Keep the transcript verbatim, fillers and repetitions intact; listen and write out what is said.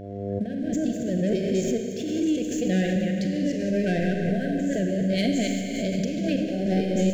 Number sequence is T six nine two zero nine one seven S and data